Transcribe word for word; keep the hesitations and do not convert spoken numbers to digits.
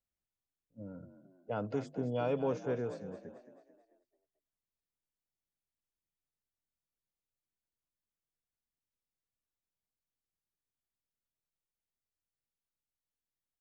Hmm. Yani dış dünyayı boş veriyorsun bir tık.